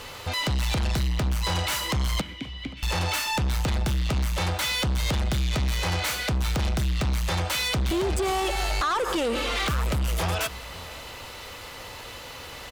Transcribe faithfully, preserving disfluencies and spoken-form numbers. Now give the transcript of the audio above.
D J R K